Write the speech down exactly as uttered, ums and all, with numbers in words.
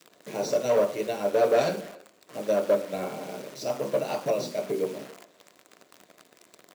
hasanah wa qina adzaban adzaban nar. Sampun pada apal sakabeh mah.